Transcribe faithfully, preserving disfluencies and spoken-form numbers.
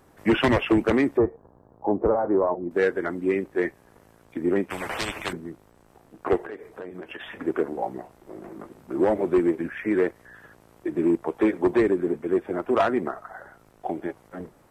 Io sono assolutamente contrario a un'idea dell'ambiente che diventa una specie protetta e inaccessibile per l'uomo. L'uomo deve riuscire e deve poter godere delle bellezze naturali, ma contemporaneamente